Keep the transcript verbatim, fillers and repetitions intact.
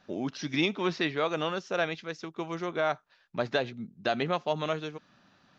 O tigrinho que você joga não necessariamente vai ser o que eu vou jogar. Mas das- da mesma forma nós dois vamos.